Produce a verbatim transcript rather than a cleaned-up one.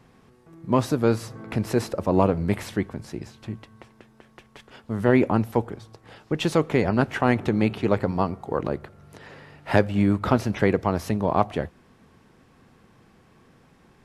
Most of us consist of a lot of mixed frequencies. We're very unfocused, which is okay. I'm not trying to make you like a monk or like have you concentrate upon a single object.